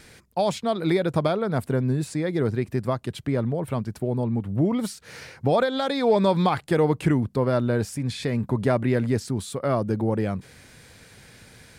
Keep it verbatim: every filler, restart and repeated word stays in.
Arsenal leder tabellen efter en ny seger och ett riktigt vackert spelmål fram till två noll mot Wolves. Var det Larionov, Makarov och Krutov eller Zinchenko, Gabriel Jesus och Ödegård igen?